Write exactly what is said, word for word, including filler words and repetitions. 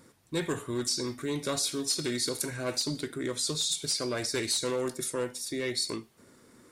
Neighborhoods in pre-industrial cities often had some degree of social specialization or differentiation.